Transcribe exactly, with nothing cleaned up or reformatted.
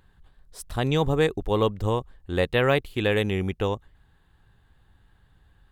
স্থানীয়ভাৱে উপলব্ধ লেটেৰাইট শিলেৰে নিৰ্মিত